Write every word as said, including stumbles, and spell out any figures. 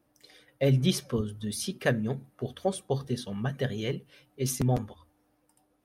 Elle dispose de six camions pour transporter son matériel et ses membres.